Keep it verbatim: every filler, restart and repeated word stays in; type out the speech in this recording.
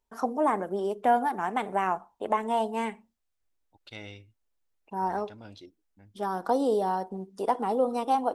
không có làm được gì hết trơn á, nói mạnh vào để ba nghe nha. Ok, Rồi, rồi ô- cảm ơn chị. rồi có gì ờ, chị tắt máy luôn nha, các em gọi